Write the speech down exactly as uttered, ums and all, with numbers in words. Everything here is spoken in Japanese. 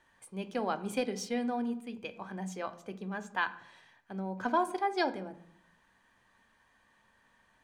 ですね、今日は見せる収納についてお話をしてきました。あのカバースラジオでは